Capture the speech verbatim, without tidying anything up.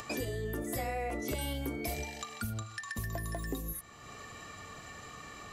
Team searching.